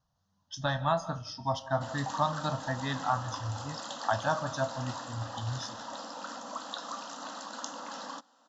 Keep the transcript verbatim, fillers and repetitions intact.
Чӑтаймасӑр Шупашкарти кӑнтӑр хӗвел анӑ ҫинчи ача-пӑча поликлиникине ҫитрӗ.